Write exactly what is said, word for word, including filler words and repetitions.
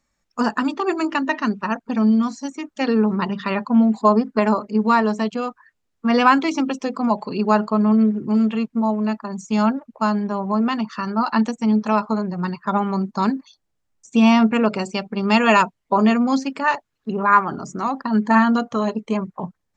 O sea, a mí también me encanta cantar, pero no sé si te lo manejaría como un hobby, pero igual, o sea, yo me levanto y siempre estoy como co- igual con un, un ritmo, una canción. Cuando voy manejando, antes tenía un trabajo donde manejaba un montón, siempre lo que hacía primero era poner música y vámonos, ¿no? Cantando todo el tiempo.